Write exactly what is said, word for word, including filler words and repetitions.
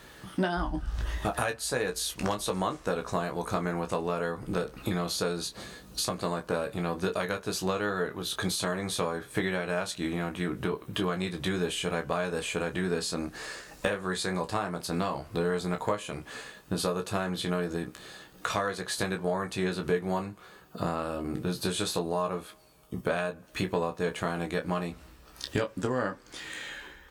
now? I'd say it's once a month that a client will come in with a letter that, you know, says something like that. You know, th- I got this letter, it was concerning, so I figured I'd ask you, you know, do you do, do I need to do this? Should I buy this? Should I do this? And every single time it's a no. There isn't a question. There's other times, you know, the car's extended warranty is a big one. Um, there's, there's just a lot of bad people out there trying to get money. Yep, there are.